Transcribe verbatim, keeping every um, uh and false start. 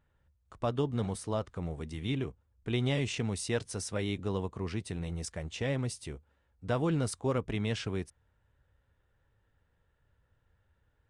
К подобному сладкому водевилю, пленяющему сердце своей головокружительной нескончаемостью, довольно скоро примешивается